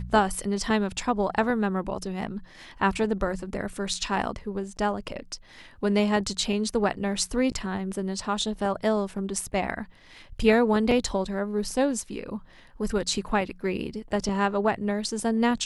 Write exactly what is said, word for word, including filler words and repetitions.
thus in a time of trouble ever memorable to him, after the birth of their first child, who was delicate, when they had to change the wet nurse three times and Natasha fell ill from despair, Pierre one day told her of Rousseau's view, with which he quite agreed, that to have a wet nurse is unnatural.